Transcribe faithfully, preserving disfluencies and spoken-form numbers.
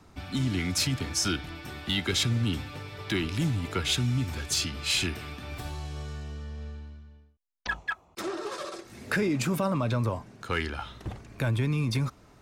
一零七点四，一个生命对另一个生命的启示。可以出发了吗，张总？可以了。感觉您已经